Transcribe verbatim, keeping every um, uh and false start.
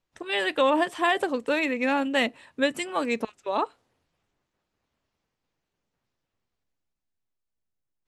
통일될까 봐 살짝 걱정이 되긴 하는데 왜 찍먹이 더 좋아?